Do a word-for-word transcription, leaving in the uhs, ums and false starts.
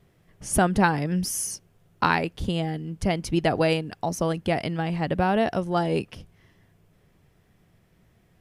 sometimes I can tend to be that way and also like get in my head about it of like,